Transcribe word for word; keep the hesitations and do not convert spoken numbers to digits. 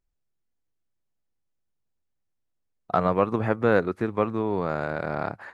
انا برضو بحب الاوتيل برضو، آه،